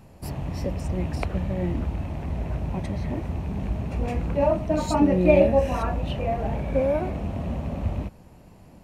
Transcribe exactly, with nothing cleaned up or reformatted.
Sits next to her and watches her. Don't stop on the table, Bobby.